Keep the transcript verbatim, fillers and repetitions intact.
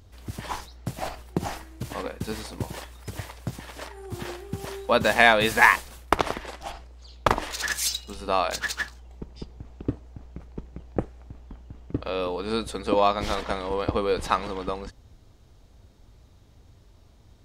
OK， 这是什么 ？What the hell is that？ 不知道哎、欸。呃，我就是纯粹挖看看看会不会会不会有藏什么东西。